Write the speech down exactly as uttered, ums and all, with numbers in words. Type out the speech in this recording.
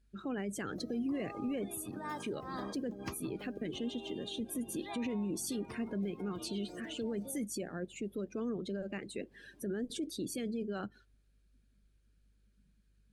后来讲这个悦悦己者，这个己它本身是指的是自己，就是女性她的美貌其实她是为自己而去做妆容，这个感觉怎么去体现这个